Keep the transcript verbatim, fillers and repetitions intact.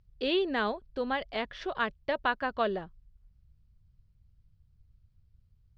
এই নাও তোমার একশো আটটা পাকা কলা।